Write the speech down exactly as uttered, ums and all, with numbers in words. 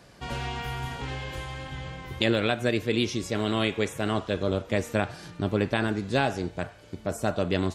E allora Lazzari Felici siamo noi questa notte con l'orchestra napoletana di jazz. In, in passato abbiamo